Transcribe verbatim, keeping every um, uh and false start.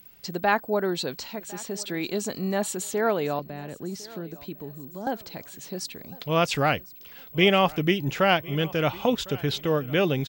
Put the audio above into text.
to the backwaters of Texas history isn't necessarily all bad, at least for the people who love Texas history. Well, that's right. Being off the beaten track meant that a host of historic buildings